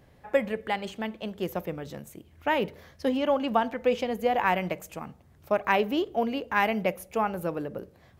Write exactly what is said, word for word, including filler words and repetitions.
rapid replenishment in case of emergency, right? So here only one preparation is there, iron dextran. For I V, only iron dextran is available.